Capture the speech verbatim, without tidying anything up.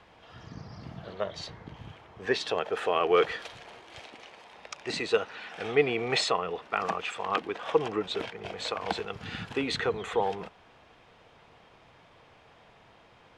and that's this type of firework. This is a, a mini missile barrage fire with hundreds of mini missiles in them. These come from